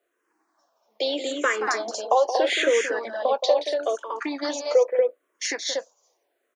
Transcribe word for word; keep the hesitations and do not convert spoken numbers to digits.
These findings also show the importance of previous program shift